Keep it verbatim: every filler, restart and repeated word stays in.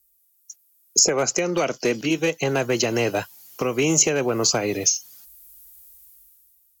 Sebastián Duarte vive en Avellaneda, provincia de Buenos Aires.